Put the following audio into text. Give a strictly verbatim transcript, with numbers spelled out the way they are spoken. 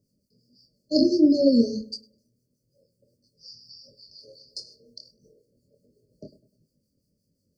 I don't know yet.